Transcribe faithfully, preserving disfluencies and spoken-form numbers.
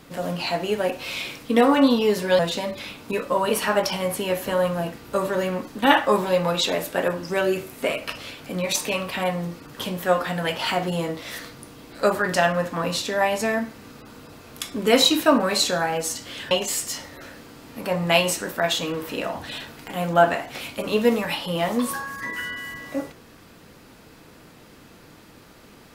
feeling heavy. Like, you know, when you use real lotion, you always have a tendency of feeling like overly, not overly moisturized, but a really thick, and your skin kind can feel kind of like heavy and overdone with moisturizer. This, you feel moisturized, nice, like a nice refreshing feel, and I love it. And even your hands,